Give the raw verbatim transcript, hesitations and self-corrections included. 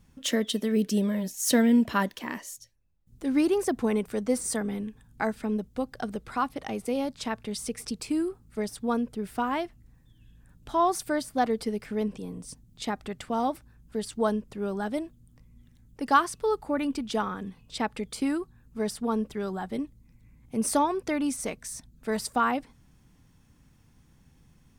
Church of the Redeemer's Sermon Podcast. The readings appointed for this sermon are from the book of the prophet Isaiah, chapter sixty-two, verse one through five, Paul's first letter to the Corinthians, chapter twelve, verse one through eleven, the Gospel according to John, chapter two, verse one through eleven, and Psalm thirty-six, verse five